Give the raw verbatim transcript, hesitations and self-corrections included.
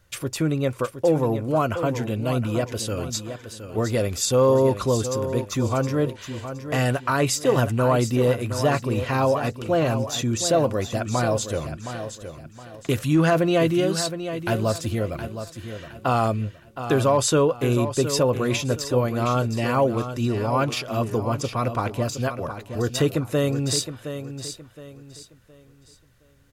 for tuning in for, for tuning over in for one hundred ninety over episodes. episodes. We're getting so We're getting close so to the big two hundred, two hundred and I still and have no I idea have exactly no idea how exactly I plan how to I plan celebrate to that milestone. That milestone. If you have any ideas, have any ideas I'd love to hear them. I'd love to hear them. Um, There's also a There's big celebration a that's going on that's now going on with the now launch with the of the Once Upon a Podcast Network. We're taking things... We're taking things